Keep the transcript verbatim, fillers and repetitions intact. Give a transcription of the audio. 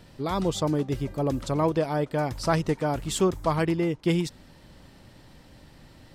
लामो समयदेखि कलम चलाउँदै आएका साहित्यकार किशोर पहाडीले केही